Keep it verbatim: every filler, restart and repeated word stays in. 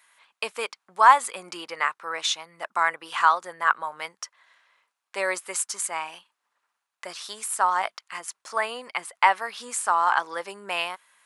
If it was indeed an apparition that Barnaby held in that moment, there is this to say, that he saw it as plain as ever he saw a living man,